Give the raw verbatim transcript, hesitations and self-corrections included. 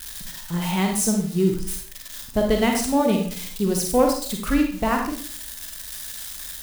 a handsome youth. But the next morning he was forced to creep back